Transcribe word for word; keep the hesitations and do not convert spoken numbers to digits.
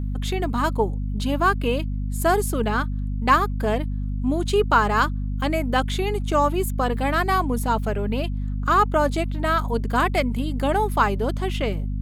દક્ષિણ ભાગો જેવા કે સરસુના, ડાકઘર, મુચીપારા અને દક્ષિણ ચોવીસ પરગણાના મુસાફરોને આ પ્રોજેક્ટના ઉદ્ઘાટનથી ઘણો ફાયદો થશે.